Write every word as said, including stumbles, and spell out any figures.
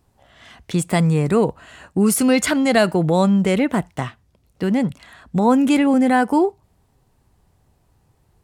비슷한 예로 웃음을 참느라고 먼 데를 봤다 또는 먼 길을 오느라고